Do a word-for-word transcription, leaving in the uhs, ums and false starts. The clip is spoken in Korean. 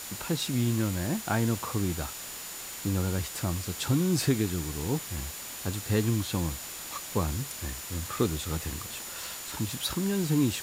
팔십이 년에 I Know Korea 이 노래가 히트하면서 전 세계적으로 아주 대중성을 확보한 그런 프로듀서가 된 거죠. 삼십삼 년생이시고